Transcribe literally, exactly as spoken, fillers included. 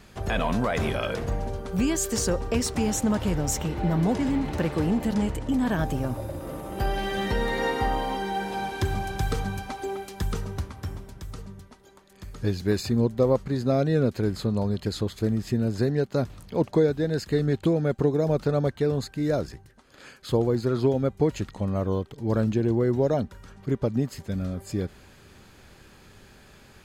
and on radio. Вие сте со Ес Би Ес на македонски, на мобилен, преку интернет и на радио. Ес Би Ес им оддава признание на традиционалните собственици на земјата, од која денеска емитуваме програмата на македонски јазик. Со ова изразуваме почит кон народот Воранџелево и Воранг, припадниците на нацијата.